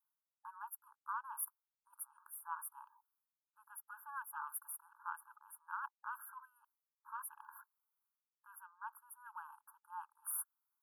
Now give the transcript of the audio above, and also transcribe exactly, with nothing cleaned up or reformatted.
And let's be honest, it's exhausting. Because pushing ourselves to stay positive is not actually positive. There's a much easier way to get a